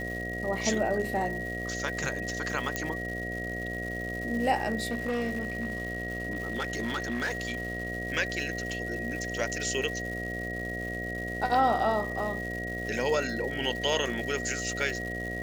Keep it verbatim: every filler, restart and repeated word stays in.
هو حلو قوي فعلا. فاكره انت فاكره ماكيما؟ لا مش فاكره ماكيما. ماكي ماكي ماكي اللي انت بتحط اللي انت بتبعتي لي صورتها. اه اه اه اللي هو الام نضاره الموجوده في جوجوتسو كايزن.